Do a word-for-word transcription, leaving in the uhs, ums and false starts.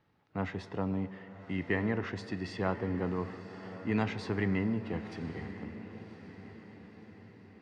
нашей страны, и пионеры шестидесятых годов, и наши современники октября.